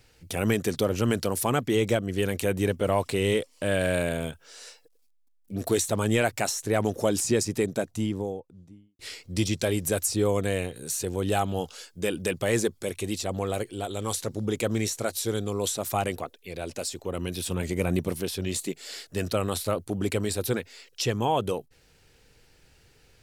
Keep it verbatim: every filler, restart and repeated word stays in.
chiaramente il tuo ragionamento non fa una piega, mi viene anche da dire però che eh, in questa maniera castriamo qualsiasi tentativo di digitalizzazione, se vogliamo, del, del paese, perché diciamo la, la, la nostra pubblica amministrazione non lo sa fare, in quanto in realtà sicuramente ci sono anche grandi professionisti dentro la nostra pubblica amministrazione. C'è modo